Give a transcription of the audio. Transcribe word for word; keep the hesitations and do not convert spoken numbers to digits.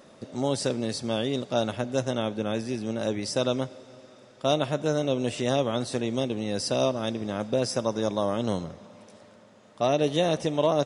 موسى بن إسماعيل قال حدثنا عبد العزيز بن أبي سلمة قال حدثنا ابن شهاب عن سليمان بن يسار عن ابن عباس رضي الله عنهما قال جاءت امرأة